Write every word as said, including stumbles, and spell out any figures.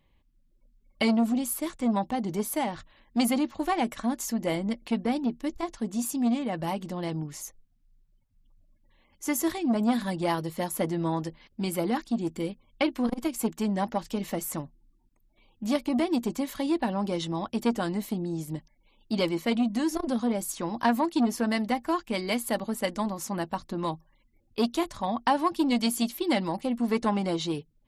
Elle ne voulait certainement pas de dessert, mais elle éprouva la crainte soudaine que Ben ait peut-être dissimulé la bague dans la mousse. Ce serait une manière ringarde de faire sa demande, mais à l'heure qu'il était, elle pourrait accepter n'importe quelle façon. Dire que Ben était effrayé par l'engagement était un euphémisme. Il avait fallu deux ans de relation avant qu'il ne soit même d'accord qu'elle laisse sa brosse à dents dans son appartement, et quatre ans avant qu'il ne décide finalement qu'elle pouvait emménager.